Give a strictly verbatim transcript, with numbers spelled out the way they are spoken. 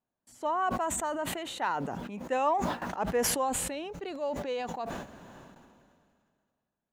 só a passada fechada. Então, a pessoa sempre golpeia com a